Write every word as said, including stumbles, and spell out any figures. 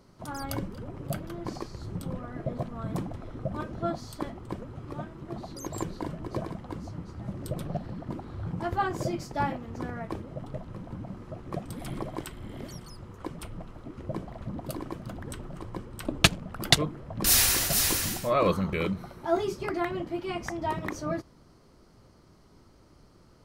five minus four is one. one plus six, one plus six is seven, so I found six diamonds. I found six diamonds already. Oop. Well, that wasn't good. At least your diamond pickaxe and diamond sword